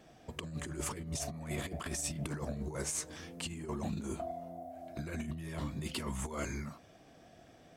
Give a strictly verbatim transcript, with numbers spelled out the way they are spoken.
entend que le frémissement irrépressible de leur angoisse qui hurle en eux. La lumière n'est qu'un voile.